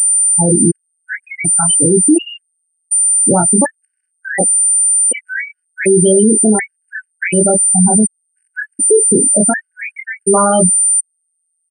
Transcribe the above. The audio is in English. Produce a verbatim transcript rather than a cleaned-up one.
How do you possibility? Yeah, but craving and I crave like I have a if I love